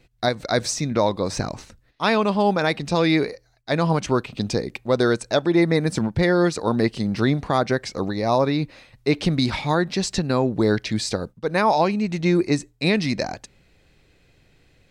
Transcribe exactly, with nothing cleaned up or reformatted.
I've I've seen it all go south. I own a home, and I can tell you, I know how much work it can take. Whether it's everyday maintenance and repairs or making dream projects a reality, it can be hard just to know where to start. But now all you need to do is Angie that.